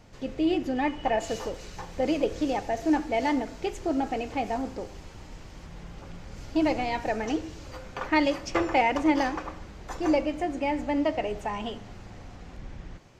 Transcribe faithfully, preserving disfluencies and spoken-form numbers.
कितीही जुनाट त्रास असो तरी देखील यापासून आपल्याला नक्कीच पूर्णपणे फायदा होतो। हे बघा, याप्रमाणे हा लेप छान तयार झाला की लगेचच गॅस बंद करायचा आहे।